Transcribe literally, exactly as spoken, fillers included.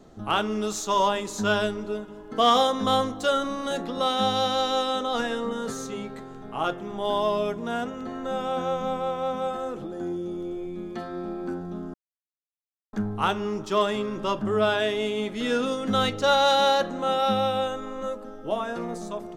And so I said, the mountain glen I'll seek at morning early, and join the brave united men while soft